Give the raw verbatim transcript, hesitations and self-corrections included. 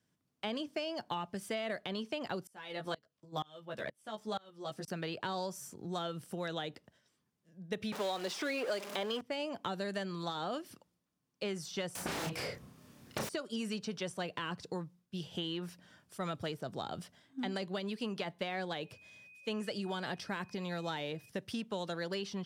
anything opposite or anything outside of like love, whether it's self-love, love for somebody else, love for like the people on the street, like anything other than love is just like so easy to just like act or behave from a place of love. Mm-hmm. And like when you can get there, like things that you want to attract in your life, the people, the relationships,